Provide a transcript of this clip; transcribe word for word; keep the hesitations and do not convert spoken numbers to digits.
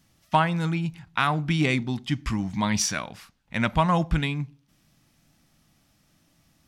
Finally, I'll be able to prove myself. And upon opening,